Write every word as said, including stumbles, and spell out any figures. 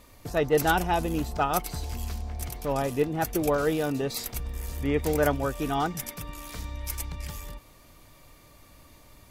I did not have any stops, so I didn't have to worry on this vehicle that I'm working on.